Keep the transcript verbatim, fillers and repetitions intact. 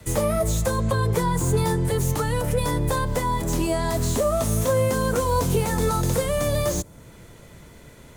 Свет, что погаснет и вспыхнет опять. Я чувствую руки, но ты